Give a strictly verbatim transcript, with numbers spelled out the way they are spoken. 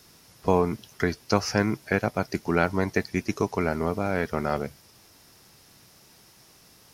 Von Richthofen era particularmente crítico con la nueva aeronave.